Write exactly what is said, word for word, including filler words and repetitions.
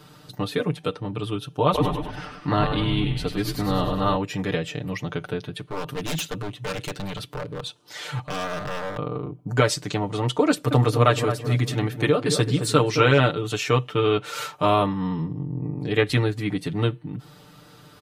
атмосферу, у тебя там образуется плазма, и, соответственно, она очень горячая. Нужно как-то это типа отводить, чтобы у тебя ракета не расплавилась. Гасит таким образом скорость, потом разворачивается двигателями вперед и садится уже за счет реактивных двигателей. Ну,